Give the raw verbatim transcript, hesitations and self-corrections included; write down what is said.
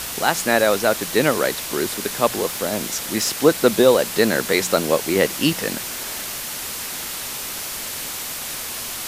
Last night I was out to dinner, writes Bruce, with a couple of friends. We split the bill at dinner based on what we had eaten.